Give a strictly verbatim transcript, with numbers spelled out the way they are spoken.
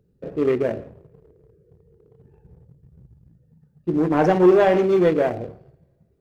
ते वेगळं आहे की माझा मुलगा आणि मी वेगळा आहे.